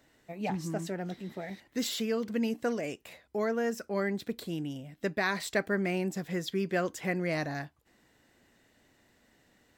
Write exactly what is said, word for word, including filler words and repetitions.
Yes, mm-hmm. That's what I'm looking for. The shield beneath the lake, Orla's orange bikini, the bashed up remains of his rebuilt Henrietta.